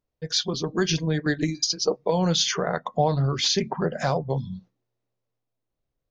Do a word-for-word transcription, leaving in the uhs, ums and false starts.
The remix was originally released as a bonus track on her "Secret" album.